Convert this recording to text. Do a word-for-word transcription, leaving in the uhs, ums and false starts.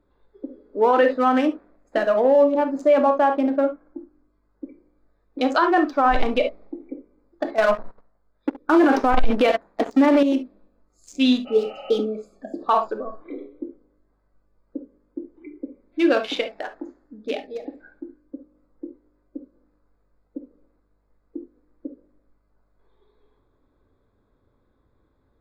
What is running? Is that all you have to say about that, Jennifer? Yes, I'm gonna try and get... What the hell? I'm gonna try and get as many secret things as possible. You go check that. Yeah, yeah.